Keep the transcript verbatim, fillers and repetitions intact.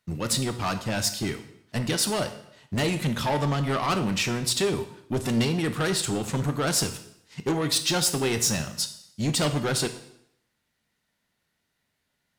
what's in your podcast queue. And guess what? Now you can call them on your auto insurance too with the Name Your Price tool from Progressive. It works just the way it sounds. You tell Progressive...